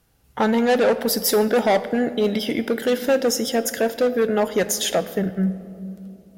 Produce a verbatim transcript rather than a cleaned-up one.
Anhänger der Opposition behaupten, ähnliche Übergriffe der Sicherheitskräfte würden auch jetzt stattfinden.